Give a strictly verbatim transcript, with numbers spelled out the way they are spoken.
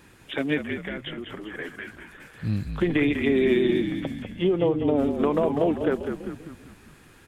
a me piace lo troverebbe. Mm. Quindi eh, io non, non ho molta